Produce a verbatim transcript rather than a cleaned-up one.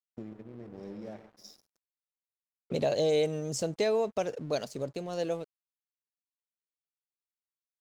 subir mi menú de viajes? Mira, en Santiago, par- bueno, si partimos de los